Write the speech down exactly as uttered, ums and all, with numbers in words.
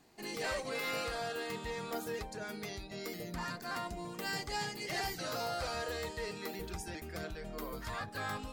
Yawe arende maseta mendi akamuna jani dejo karende lili to sekale gozo.